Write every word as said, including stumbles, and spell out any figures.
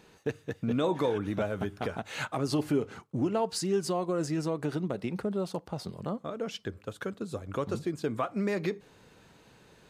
No-go, lieber Herr Wittke. Aber so für Urlaubsseelsorger oder Seelsorgerin, bei denen könnte das doch passen, oder? Ja, das stimmt, das könnte sein. Gottesdienst hm. im Wattenmeer gibt